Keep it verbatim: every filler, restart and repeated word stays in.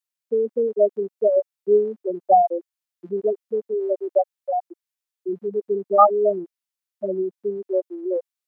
Something that himself breathed and battered, he went taking every best practice, and he had been brought around, and received every look.